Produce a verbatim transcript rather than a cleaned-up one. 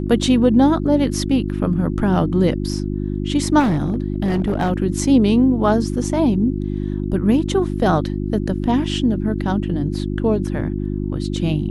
but she would not let it speak from her proud lips. She smiled, and to outward seeming was the same, but Rachel felt that the fashion of her countenance towards her was changed.